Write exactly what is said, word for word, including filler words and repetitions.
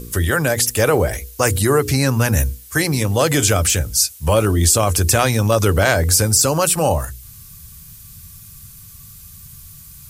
for your next getaway. Like European linen, premium luggage options, buttery soft Italian leather bags, and so much more.